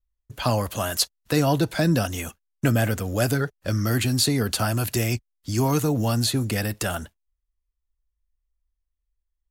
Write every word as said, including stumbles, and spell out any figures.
Power plants, they all depend on you. No matter the weather, emergency, or time of day, you're the ones who get it done.